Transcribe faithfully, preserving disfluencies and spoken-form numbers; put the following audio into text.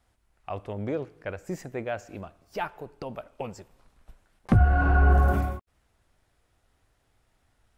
Automobil kada stisnete gas ima jako dobar odziv.